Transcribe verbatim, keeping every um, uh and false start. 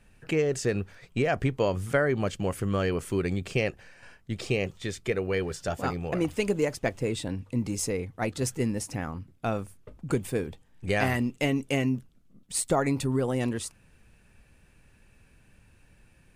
markets, and yeah, people are very much more familiar with food, and you can't you can't just get away with stuff well, anymore. I mean, think of the expectation in D C, right? Just in this town of good food. Yeah. And and and starting to really understand